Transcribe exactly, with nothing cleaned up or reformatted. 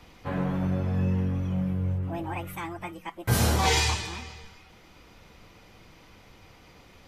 Bueno, ahora exango tal di kapit.